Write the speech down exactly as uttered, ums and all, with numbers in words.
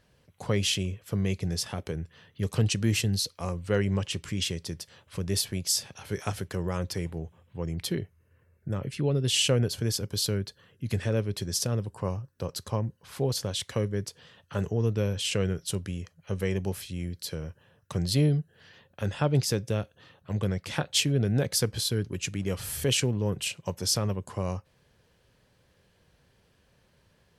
Quaishi, for making this happen. Your contributions are very much appreciated for this week's Af- Africa Roundtable Volume two. Now, if you wanted the show notes for this episode, you can head over to thesoundofacra.com forward slash COVID, and all of the show notes will be available for you to consume. And having said that, I'm going to catch you in the next episode, which will be the official launch of The Sound of Accra.